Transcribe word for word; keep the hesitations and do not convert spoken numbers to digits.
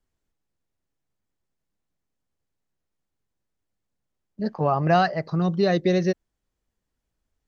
দেখো আমরা এখনো অব্দি আইপিএল এ যে